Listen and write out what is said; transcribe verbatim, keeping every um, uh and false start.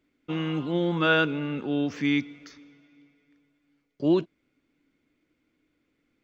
عنه من أفك قتل